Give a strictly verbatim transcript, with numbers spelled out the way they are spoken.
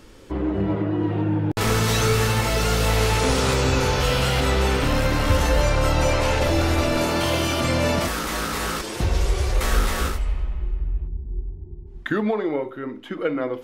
Good morning and welcome to another